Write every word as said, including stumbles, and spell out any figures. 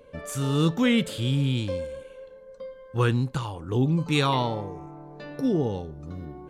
子规啼，闻道龙标过五